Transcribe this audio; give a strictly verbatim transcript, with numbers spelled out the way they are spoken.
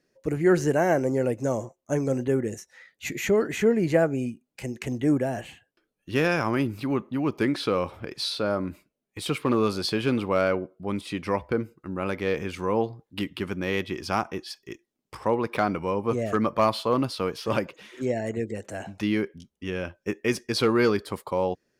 But if you're Zidane and you're like, no, I'm going to do this, sure, surely Xavi can can do that. Yeah, I mean, you would you would think so. It's um, it's just one of those decisions where once you drop him and relegate his role, given the age it's at, it's it probably kind of over yeah. for him at Barcelona. So it's like, yeah, I do get that. Do you? Yeah, it, it's it's a really tough call.